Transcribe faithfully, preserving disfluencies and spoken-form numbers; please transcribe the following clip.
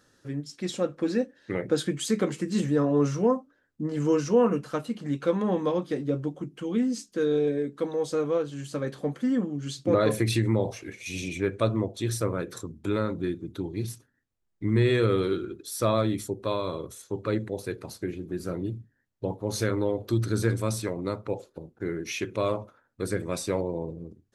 J'avais une petite question à te poser, Ouais. parce que tu sais, comme je t'ai dit, je viens en juin. Niveau juin, le trafic, il est comment au Maroc? Il y a, il y a beaucoup de touristes. Euh, comment ça va? Ça va être rempli ou je sais pas Bah, encore? effectivement, je, je je vais pas te mentir, ça va être blindé de touristes. Mais euh, ça, il faut pas, faut pas y penser parce que j'ai des amis. Donc, concernant toute réservation, n'importe. Donc, euh, je sais pas, réservation.